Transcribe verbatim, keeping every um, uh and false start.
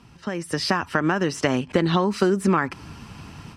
place to shop for Mother's Day than Whole Foods Market.